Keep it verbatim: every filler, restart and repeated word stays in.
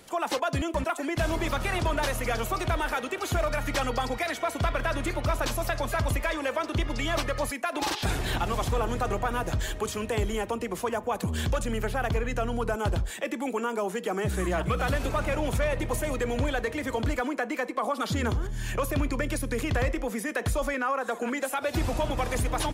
Escola afobado e não encontrar comida no biva. Querem bondar esse gajo, só que tá amarrado. Tipo esferográfica no banco. Quer espaço, tá apertado. Tipo calça de só sai com saco. Se cai eu levanto, tipo dinheiro depositado. A nova escola não tá a dropar nada. Putz, não tem linha, então tipo folha quatro. Pode me invejar, acredita, não muda nada. É tipo um kunanga, ouvi que amanhã é feriado. Meu talento qualquer um vê, tipo sei o de mumuila. Declive complica, muita dica, tipo arroz na China. Eu sei muito bem que isso te irrita. É tipo visita que só vem na hora da comida. Sabe tipo como participação.